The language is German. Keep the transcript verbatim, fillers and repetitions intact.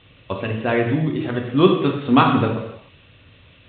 Auch wenn ich sage, du, ich habe jetzt Lust, das zu machen, das